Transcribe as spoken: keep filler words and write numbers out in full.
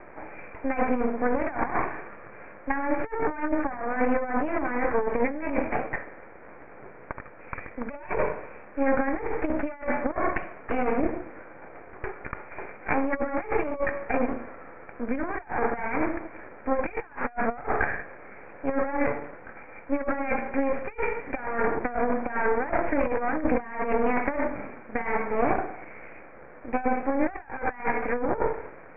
like you pull it off. Now instead of going forward, you again want to go to the middle peg. Then you're going to stick your hook in, and you're going to take a blue rubber band, put it on the hook. You're going to, you're going to twist it down, the hook downward so you don't grab any other band there. Then pull the rubber band through.